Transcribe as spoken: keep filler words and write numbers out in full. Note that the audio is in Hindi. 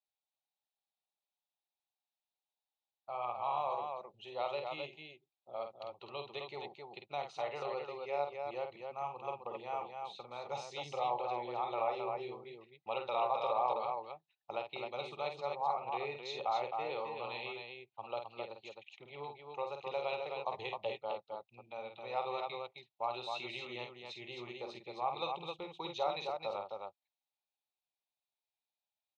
अ, हाँ और मुझे याद है कि अ, तुम लोग देख के वो कितना एक्साइटेड हो गए थे कि यार भैया कितना मतलब बढ़िया उस समय का सीन रहा होगा जब यहाँ लड़ाई हो रही होगी। मतलब डरावना तो रहा होगा। हालाँकि मैंने सुना है कि शायद वहाँ अंग्रेज आए थे और उन्होंने ही हमला किया था क्योंकि वो थोड़ा-सा किला कहा जाता है कि अभेद टाइप का है। तो न तुम्हें याद होगा कि वहाँ जो सीढ़ी-वीढ़ी है सीढ़ी-वीढ़ी कैसी थी? वहाँ मतलब तुम उसपे कोई जा नहीं सकता था।